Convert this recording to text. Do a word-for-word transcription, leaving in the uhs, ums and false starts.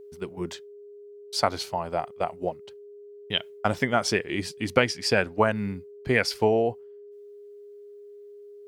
that would satisfy that that want. Yeah. And I think that's it. He's, he's basically said when P S four